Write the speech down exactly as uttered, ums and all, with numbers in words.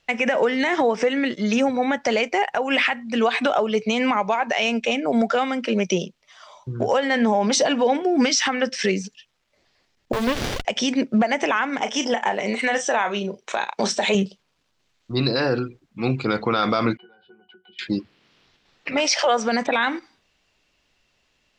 احنا كده قلنا هو فيلم ليهم هما التلاتة، او لحد لوحده او الاتنين مع بعض ايا كان، ومكون من كلمتين. مم. وقلنا ان هو مش قلب امه ومش حملة فريزر، ومش اكيد بنات العم، اكيد لا، لان احنا لسه لاعبينه فمستحيل. مين قال؟ ممكن اكون عم بعمل كده عشان ما تشكش فيه. ماشي خلاص، بنات العم.